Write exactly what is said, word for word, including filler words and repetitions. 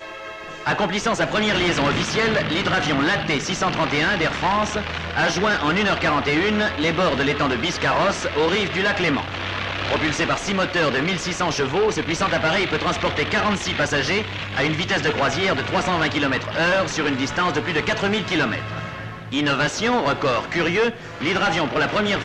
Accomplissant sa première liaison officielle, l'hydravion L A T six cent trente et un d'Air France a joint en une heure quarante et une les bords de l'étang de Biscarrosse aux rives du lac Léman. Propulsé par six moteurs de mille six cents chevaux, ce puissant appareil peut transporter quarante-six passagers à une vitesse de croisière de trois cent vingt kilomètres heure sur une distance de plus de quatre mille kilomètres. Innovation, record curieux, l'hydravion pour la première